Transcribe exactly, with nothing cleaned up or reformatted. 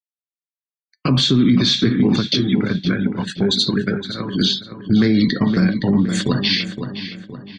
absolutely despicable for gingerbread men are forced to live in houses made of their own flesh.